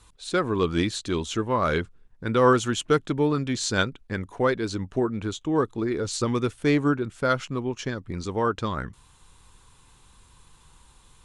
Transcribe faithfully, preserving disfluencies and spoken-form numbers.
Several of these still survive and are as respectable in descent and quite as important historically as some of the favored and fashionable champions of our time.